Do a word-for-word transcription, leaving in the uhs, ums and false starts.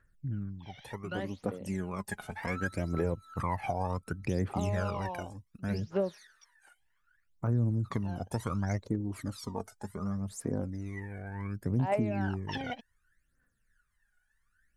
مم. وبتحبي برضه بس تاخدي وقتك في الحاجة، تعمليها براحة، تبدعي فيها اه وهكذا. أيوة. بالظبط. أيوة، أنا ممكن آه، أتفق معاكي وفي نفس الوقت أتفق مع نفسي يعني. آه، طب أنتي ايوه.